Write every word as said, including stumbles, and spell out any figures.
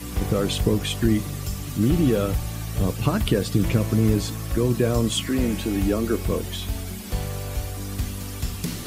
with our Spoke Street Media uh, podcasting company is go downstream to the younger folks.